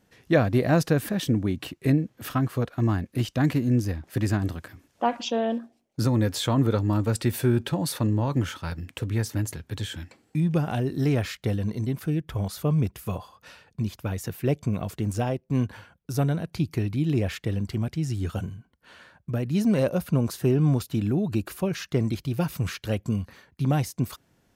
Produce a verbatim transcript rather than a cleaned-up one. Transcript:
Ja, die erste Fashion Week in Frankfurt am Main. Ich danke Ihnen sehr für diese Eindrücke. Dankeschön. So, und jetzt schauen wir doch mal, was die Feuilletons von morgen schreiben. Tobias Wenzel, bitteschön. Überall Leerstellen in den Feuilletons vom Mittwoch. Nicht weiße Flecken auf den Seiten, sondern Artikel, die Leerstellen thematisieren. Bei diesem Eröffnungsfilm muss die Logik vollständig die Waffen strecken. Die meisten